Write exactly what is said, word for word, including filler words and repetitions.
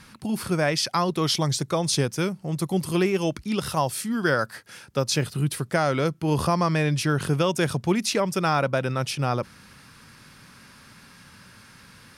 proefgewijs auto's langs de kant zetten om te controleren op illegaal vuurwerk. Dat zegt Ruud Verkuilen, programmamanager geweld tegen politieambtenaren bij de Nationale